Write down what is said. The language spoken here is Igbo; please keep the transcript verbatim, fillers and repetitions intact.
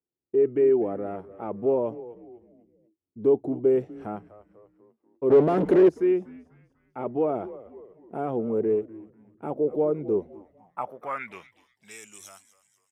ebe wara abụọ dokube ha. Oroma nkịrịsị abụọ ahụ nwere akwụkwọ ndụ akwụkwọ ndụ n'elu ha.